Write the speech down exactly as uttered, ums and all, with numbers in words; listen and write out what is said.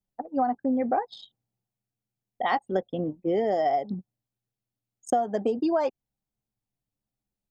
Oh, you wanna clean your brush? That's looking good. So the baby wipe